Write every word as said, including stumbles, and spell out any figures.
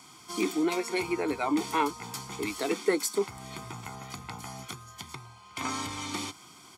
Y una vez elegida le damos a editar el texto.